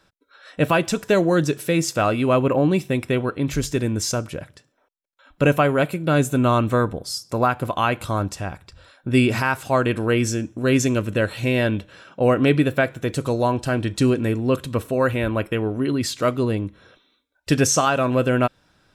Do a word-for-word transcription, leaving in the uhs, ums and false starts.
If I took their words at face value, I would only think they were interested in the subject. But if I recognized the nonverbals, the lack of eye contact, the half-hearted raising, raising of their hand, or maybe the fact that they took a long time to do it and they looked beforehand like they were really struggling to decide on whether or not